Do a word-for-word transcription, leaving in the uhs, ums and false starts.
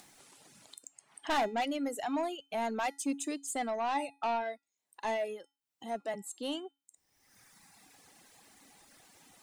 Hi, my name is Emily, and my two truths and a lie are I have been skiing